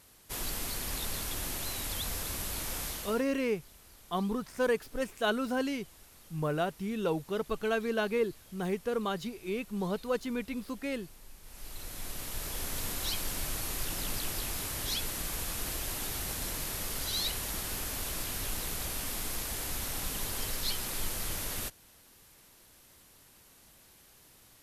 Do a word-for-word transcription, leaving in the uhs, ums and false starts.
अरे रे! अमृतसर एक्स्प्रेस चालू झाली. मला ती लवकर पकडावी लागेल नाहीतर माझी एक महत्त्वाची मीटिंग चुकेल.